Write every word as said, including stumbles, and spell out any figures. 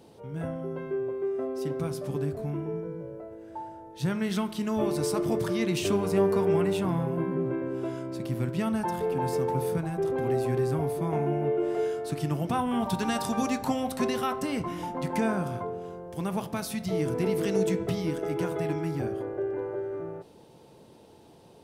Même s'ils passent pour des cons, j'aime les gens qui n'osent s'approprier les choses et encore moins les gens. Ceux qui veulent bien n'être qu'une simple fenêtre pour les yeux des enfants. Ceux qui n'auront pas honte de n'être au bout du compte que des ratés du cœur pour n'avoir pas su dire délivrez-nous du pire et gardez le meilleur.